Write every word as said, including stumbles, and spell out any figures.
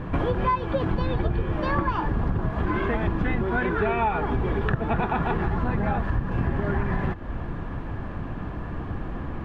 He's going to get there, you can do it! Take a chance, buddy. Good job! Let's go.